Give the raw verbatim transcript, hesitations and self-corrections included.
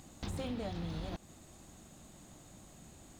สิ้นเดือนนี้